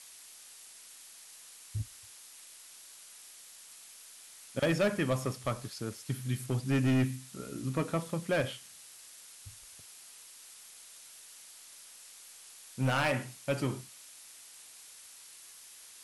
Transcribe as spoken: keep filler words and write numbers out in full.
Ja, ich sag dir, was das Praktischste ist. Die, die, die, die Superkraft von Flash. Nein, also